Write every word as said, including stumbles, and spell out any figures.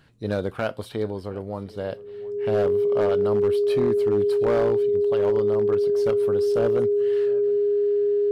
You know, the crapless tables are the ones that have uh, numbers two through twelve. You can play all the numbers except for the seven.